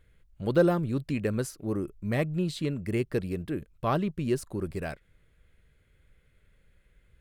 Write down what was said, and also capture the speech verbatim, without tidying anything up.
முதலாம் யூத்திடெமஸ் ஒரு மேக்னீசியன் கிரேக்கர் என்று பாலிபியஸ் கூறுகிறார்.